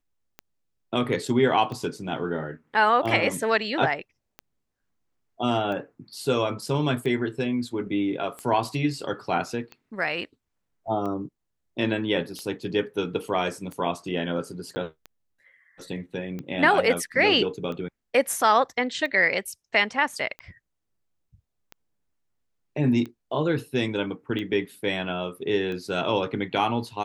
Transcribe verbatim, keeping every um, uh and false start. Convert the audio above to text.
Okay, so we are opposites in that regard. Oh, okay. Um, So what do you I, like? uh, so um, some of my favorite things would be uh, Frosties are classic. Right. Um, and then yeah, just like to dip the the fries in the Frosty. I know that's a disgusting thing, and No, I it's have no great. guilt about doing. It's salt and sugar. It's fantastic. And the other thing that I'm a pretty big fan of is uh, oh, like a McDonald's hot